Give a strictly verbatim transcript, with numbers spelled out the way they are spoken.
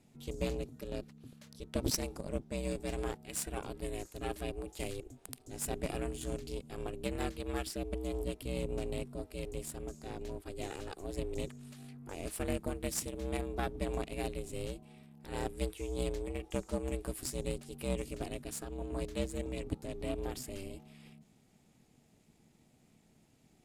ci benn club ci top cinq européen yooyu vraiment extraordinaire travail mucc ayib la Xabi Alonso di amal ginnaaw gi Marseille ba ñu njëkkee mëne kookee di Scamacca moo fa jaar à la onzième minute waaye fallait compter sur Mbappé moo égalisé à la vingt-et-unième minute comme ni ko fësalee ci këru xibaar rek sax moom mooy deuxième meilleur buteur de Marseille